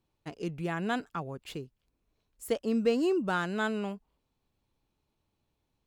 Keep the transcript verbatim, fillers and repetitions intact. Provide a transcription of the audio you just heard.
aduanan awɔtwe. Sɛ mbenyin baanan no